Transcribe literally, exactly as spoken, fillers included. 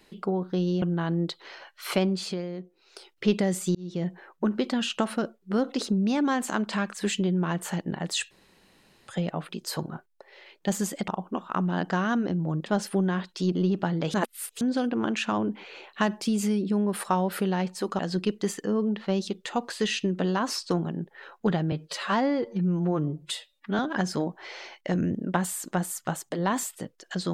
Chicorée genannt, Fenchel, Petersilie und Bitterstoffe wirklich mehrmals am Tag zwischen den Mahlzeiten als Spray auf die Zunge. Das ist etwa auch noch Amalgam im Mund, was wonach die Leber lächelt. Dann sollte man schauen, hat diese junge Frau vielleicht sogar, also gibt es irgendwelche toxischen Belastungen oder Metall im Mund, ne? Also ähm, was, was, was belastet. Also